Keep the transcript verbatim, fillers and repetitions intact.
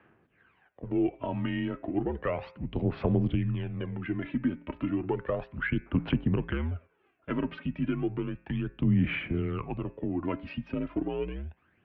Kubo, a my jako Urbancast u toho samozřejmě nemůžeme chybět, protože Urbancast už je tu třetím rokem. Evropský týden mobility je tu již od roku dva tisíce neformálně.